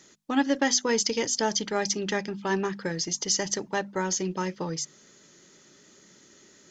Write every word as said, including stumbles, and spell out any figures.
One of the best ways to get started writing Dragonfly macros is to set up web browsing by voice.